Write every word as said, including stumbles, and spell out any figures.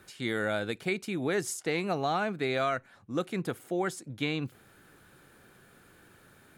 Here, uh, the K T Wiz staying alive. They are looking to force game